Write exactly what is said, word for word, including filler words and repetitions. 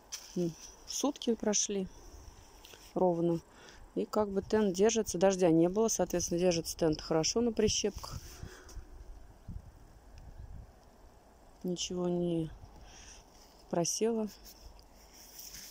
Сутки прошли ровно. И как бы тент держится. Дождя не было, соответственно, держится тент хорошо на прищепках. Ничего не просело.